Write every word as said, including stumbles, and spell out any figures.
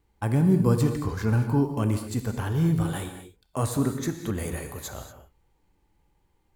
आगामी बजेट घोषणाको अनिश्चितताले मलाई असुरक्षित तुल्याइरहेको छ।